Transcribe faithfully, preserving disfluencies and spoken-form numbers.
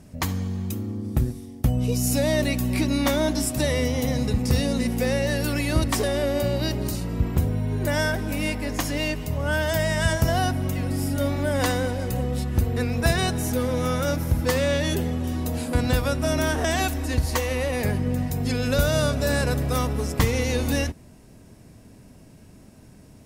He said he couldn't understand until he felt your touch. Now he can see why I love you so much, and that's so unfair. I never thought I'd have to share your love that I thought was given.